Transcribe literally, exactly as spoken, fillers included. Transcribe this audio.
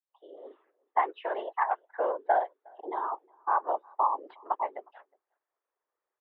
he eventually outgrew the, you know, problem solved by the